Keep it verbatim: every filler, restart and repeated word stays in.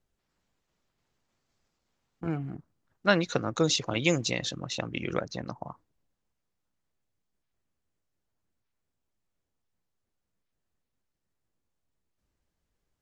嗯，那你可能更喜欢硬件是吗？相比于软件的话，